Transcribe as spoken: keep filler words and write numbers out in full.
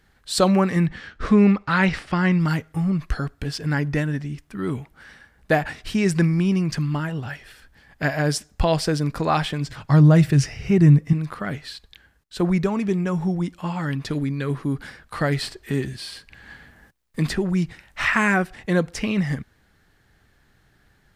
someone in whom I find my own purpose and identity through, that he is the meaning to my life. As Paul says in Colossians, our life is hidden in Christ. So we don't even know who we are until we know who Christ is, until we have and obtain him.